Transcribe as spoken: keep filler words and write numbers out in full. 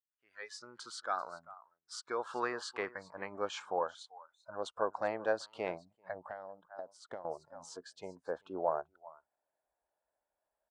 He hastened to Scotland, skillfully escaping an English force, and was proclaimed as king and crowned at Scone in sixteen fifty-one.